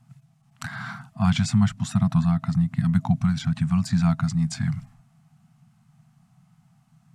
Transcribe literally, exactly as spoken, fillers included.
A že se máš postarat o zákazníky, aby koupili třeba ti velcí zákazníci